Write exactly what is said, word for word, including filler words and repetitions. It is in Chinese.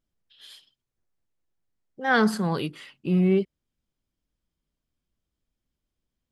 那什么鱼鱼